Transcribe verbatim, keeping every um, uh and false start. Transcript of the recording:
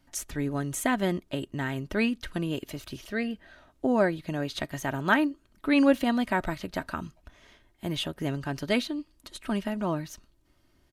It's three one seven, eight nine three, two eight five three, or you can always check us out online, greenwood family chiropractic dot com. Initial exam and consultation, just twenty-five dollars.